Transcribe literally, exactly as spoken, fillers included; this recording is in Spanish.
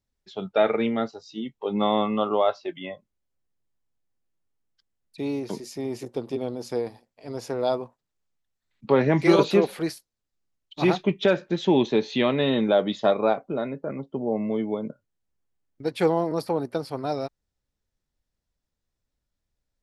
soltar rimas así, pues no, no lo hace bien. Sí, sí, sí, sí te entiendo en ese, en ese lado. Por ¿Qué ejemplo, si, otro es, freestyle? si Ajá. escuchaste su sesión en la Bizarrap, la neta no estuvo muy buena. De hecho, no, no estuvo ni tan sonada.